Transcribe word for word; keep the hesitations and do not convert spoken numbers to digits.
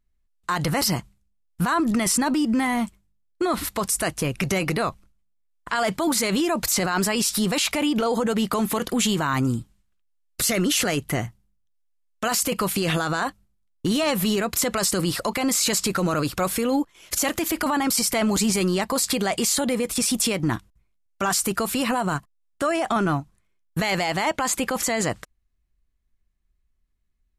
A dveře vám dnes nabídne, no v podstatě kdekdo. Ale pouze výrobce vám zajistí veškerý dlouhodobý komfort užívání. Přemýšlejte. Plastikov Jihlava je výrobce plastových oken z šestikomorových profilů v certifikovaném systému řízení jakosti dle I S O devět tisíc jedna. Plastikov Jihlava, to je ono. w w w tečka plastikov tečka cé zet